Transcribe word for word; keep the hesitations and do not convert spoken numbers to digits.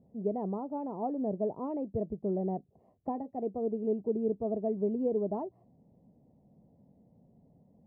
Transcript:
என மாகாண ஆளுநர்கள் ஆணை பிறப்பித்துள்ளனர். கடற்கரை பகுதிகளில் குடியிருப்பவர்கள் வெளியேறுவதால்